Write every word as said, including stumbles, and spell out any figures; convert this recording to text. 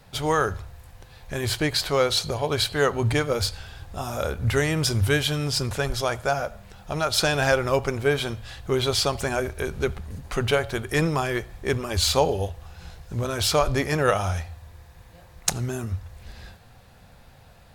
His Word. And He speaks to us. The Holy Spirit will give us uh, dreams and visions and things like that. I'm not saying I had an open vision. It was just something I, it, that projected in my in my soul when I saw the inner eye. Amen.